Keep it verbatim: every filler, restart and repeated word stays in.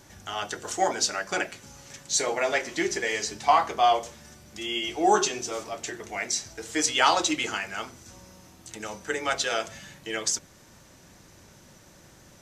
uh, to perform this in our clinic. So what I'd like to do today is to talk about the origins of, of trigger points, the physiology behind them, you know, pretty much, uh, you know,